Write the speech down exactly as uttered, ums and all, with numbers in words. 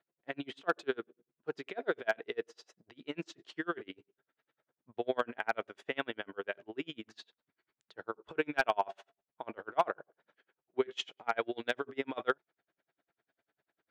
And you start to put together that it's the insecurity born out of the family member that leads to her putting that off onto her daughter, which I will never be a mother.